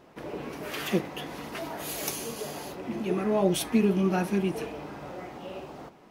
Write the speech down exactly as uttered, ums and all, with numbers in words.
Perfetto. Andiamo a un spirito da ferita.